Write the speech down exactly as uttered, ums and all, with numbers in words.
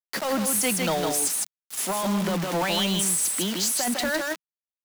code signals from the brain speech center